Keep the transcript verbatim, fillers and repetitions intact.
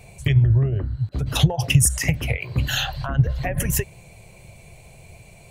in the room. The clock is ticking, and everything